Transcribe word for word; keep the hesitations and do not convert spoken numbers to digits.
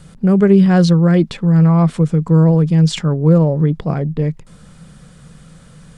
"Nobody has a right to run off with a girl against her will," replied Dick.